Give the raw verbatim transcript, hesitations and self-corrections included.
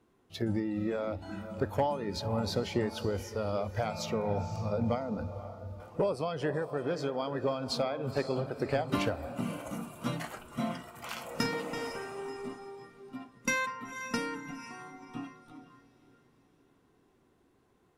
to the, uh, the qualities one associates with uh, a pastoral uh, environment. Well, as long as you're here for a visit, why don't we go on inside and take a look at the cabinet shop.